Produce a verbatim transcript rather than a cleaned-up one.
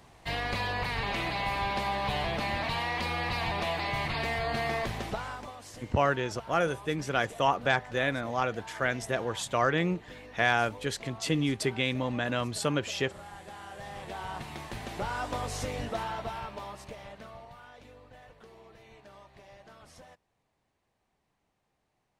Part is a lot of the things that I thought back then and a lot of the trends that were starting have just continued to gain momentum. Some have shifted.